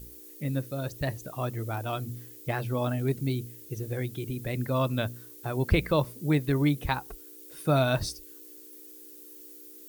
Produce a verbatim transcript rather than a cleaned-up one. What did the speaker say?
in the first test at Hyderabad. I'm Yas Rano. With me is a very giddy Ben Gardner. Uh, we'll kick off with the recap first.